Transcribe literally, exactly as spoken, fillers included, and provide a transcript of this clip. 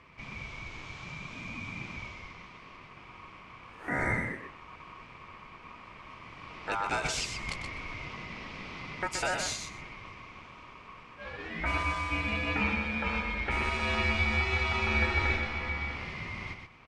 What's this?